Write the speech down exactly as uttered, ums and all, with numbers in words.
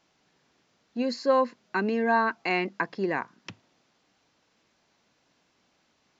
Yusuf Amirah and Aqilah